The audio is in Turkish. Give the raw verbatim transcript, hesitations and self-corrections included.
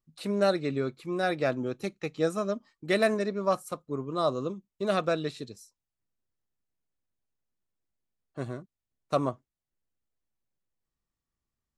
Kimler geliyor, kimler gelmiyor tek tek yazalım. Gelenleri bir WhatsApp grubuna alalım. Yine haberleşiriz. Hı hı. Tamam.